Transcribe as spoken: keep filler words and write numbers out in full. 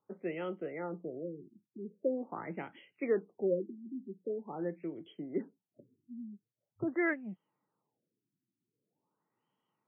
怎样怎样怎样，升华一下这个国家就是升华的主题。嗯，就是你